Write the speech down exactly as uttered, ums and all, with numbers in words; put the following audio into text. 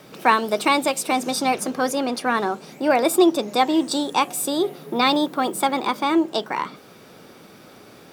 From the TransX Transmission Art Symposium in Toronto, you are listening to W G X C ninety point seven F M, Accra.